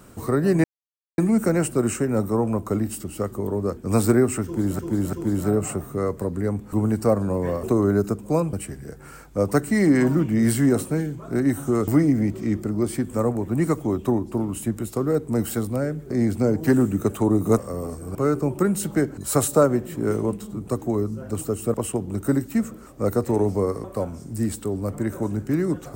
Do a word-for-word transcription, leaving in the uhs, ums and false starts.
Хранение. Ну и, конечно, решение огромного количества всякого рода назревших, перезревших проблем гуманитарного. Готовили этот план значения. Такие люди известные, их выявить и пригласить на работу никакой труд, трудности не представляют, мы их все знаем, и знают те люди, которые готовы. Поэтому, в принципе, составить вот такой достаточно способный коллектив, который бы там действовал на переходный период,